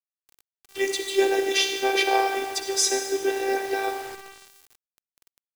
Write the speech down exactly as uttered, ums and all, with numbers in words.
Il étudia la yeshiva Sha'ar Haït Yosef de Be'er Yav.